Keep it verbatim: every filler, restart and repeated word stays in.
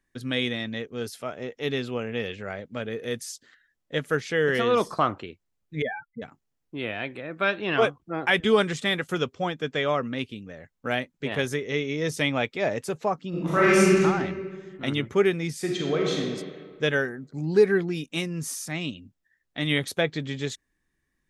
was made in. It was fu- it, it is what it is, right? But it, it's it for sure it's is a little clunky. Yeah, yeah, yeah. I get, but you know, but uh, I do understand it for the point that they are making there, right? Because yeah. he, he is saying like, yeah, it's a fucking crazy time, mm-hmm. and you put in these situations that are literally insane, and you're expected to just